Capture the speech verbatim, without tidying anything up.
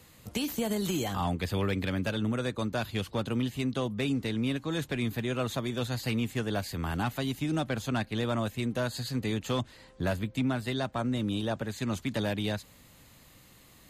Noticia del día. Aunque se vuelve a incrementar el número de contagios, cuatro mil ciento veinte el miércoles, pero inferior a los habidos hasta inicio de la semana. Ha fallecido una persona, que eleva a novecientos sesenta y ocho las víctimas de la pandemia, y la presión hospitalaria